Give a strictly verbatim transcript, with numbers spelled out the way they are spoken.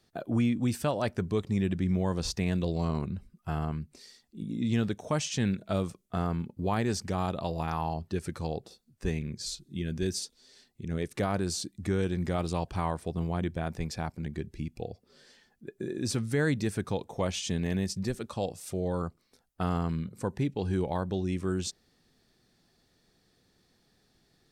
we we felt like the book needed to be more of a standalone. Um, you know, the question of um, why does God allow difficult things? You know, this, you know, if God is good and God is all powerful, then why do bad things happen to good people? It's a very difficult question, and it's difficult for um, for people who are believers.